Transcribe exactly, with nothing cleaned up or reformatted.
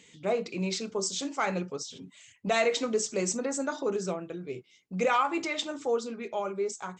right? Initial position, final position. Direction of displacement is in the horizontal way. Gravitational force will be always acting